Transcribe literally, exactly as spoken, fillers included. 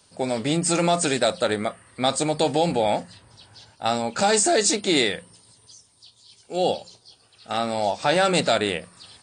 このびんつる祭りだったり、ま、松本ボンボン、あの、開催時期を、あの、早めたり、